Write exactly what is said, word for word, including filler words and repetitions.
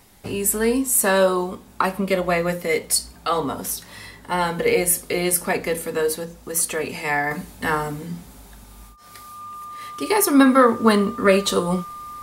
easily, so I can get away with it almost. Um, but it is it is quite good for those with with straight hair. Um, do you guys remember when Rachel